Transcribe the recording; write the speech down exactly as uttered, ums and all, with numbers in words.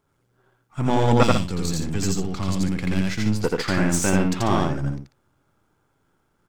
I'm all about those invisible cosmic connections that transcend time and